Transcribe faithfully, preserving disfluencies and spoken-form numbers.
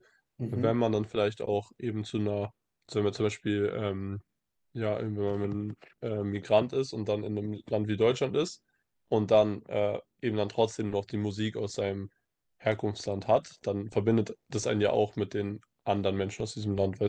Wenn Mhm. man dann vielleicht auch eben zu einer, also wenn man zum Beispiel, ähm, ja, wenn man äh, Migrant ist und dann in einem Land wie Deutschland ist und dann äh, eben dann trotzdem noch die Musik aus seinem Herkunftsland hat, dann verbindet das einen ja auch mit den anderen Menschen aus diesem Land,